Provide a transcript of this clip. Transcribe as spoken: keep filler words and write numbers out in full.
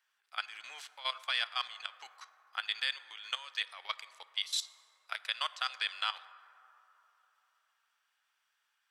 and remove all firearm in a book, and then we will know they are working for peace. I cannot thank them now.